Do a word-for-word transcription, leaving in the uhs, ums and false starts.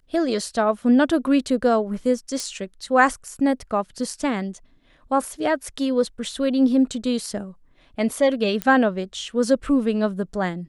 Heliostov would not agree to go with his district to ask Snetkov to stand, while Sviatsky was persuading him to do so, and Sergei Ivanovich was approving of the plan.